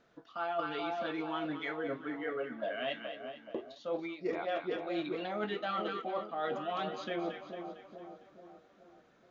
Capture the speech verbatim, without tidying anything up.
pile that you said you wanted to get rid of, we get rid of that, right? So we yeah, we, got, yeah, we, we narrowed it down to four cards. One, two,